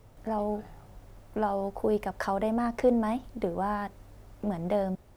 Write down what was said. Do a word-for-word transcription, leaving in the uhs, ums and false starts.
เราเราคุยกับเขาได้มากขึ้นไหมหรือว่าเหมือนเดิม